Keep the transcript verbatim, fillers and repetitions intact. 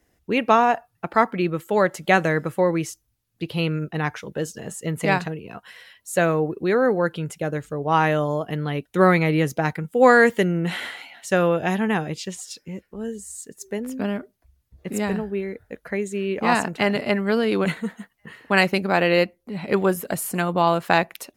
we had bought a property before together before we became an actual business in San yeah. Antonio. So we were working together for a while and like throwing ideas back and forth. And so I don't know. It's just, it was, it's been, it's been a, it's yeah. been a weird, a crazy, yeah. awesome time. And, and really when, when I think about it, it, it was a snowball effect